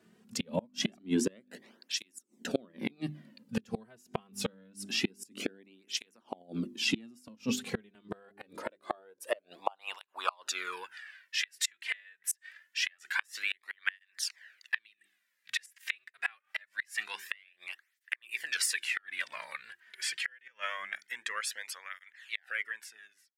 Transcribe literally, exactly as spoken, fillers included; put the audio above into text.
deal. She has music. She's touring. The tour has sponsors. She has security. She has a home. She has a social security number and credit cards and money like we all do. She has two kids. She has a custody agreement. I mean, just think about every single thing. I mean, even just security alone. Security alone, endorsements alone, yeah. Fragrances.